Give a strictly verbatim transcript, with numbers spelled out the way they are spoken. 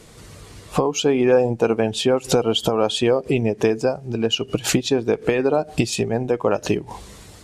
Fou seguida d'intervencions de restauració i neteja de les superfícies de pedra i ciment decoratiu.